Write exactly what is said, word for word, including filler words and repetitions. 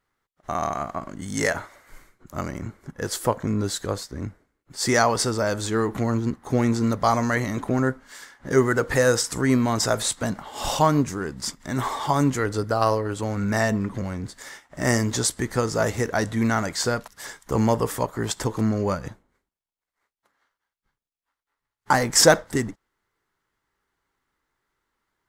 Uh, yeah. I mean, it's fucking disgusting. See how it says I have zero coins, coins in the bottom right-hand corner? Over the past three months, I've spent hundreds and hundreds of dollars on Madden coins. And just because I hit I do not accept, the motherfuckers took them away. I accepted